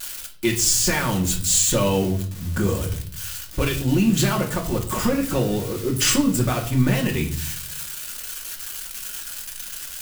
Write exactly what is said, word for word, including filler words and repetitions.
it sounds so good, but it leaves out a couple of critical truths about humanity.